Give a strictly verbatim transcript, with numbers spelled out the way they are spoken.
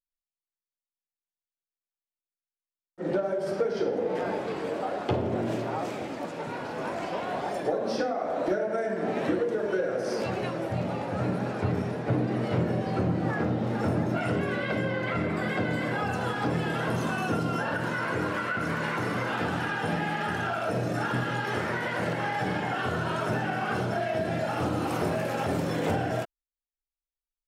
Dive special. One shot, gentlemen, give it your best.